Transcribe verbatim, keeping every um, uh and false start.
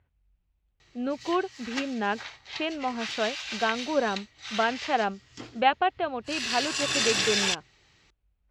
নূপুর, ভীমনাগ, সেন মহাশয়, গাঙ্গুরাম, বাঞ্ছারাম ব্যাপারটা মোটেই ভালো চোখে দেখবেন না।